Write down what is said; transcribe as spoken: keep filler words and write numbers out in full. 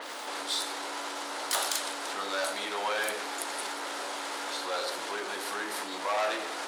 Just turn that meat away so that's completely free from the body.